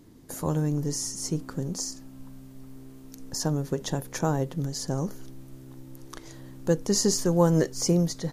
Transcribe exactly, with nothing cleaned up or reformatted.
following this sequence, some of which I've tried myself, but this is the one that seems to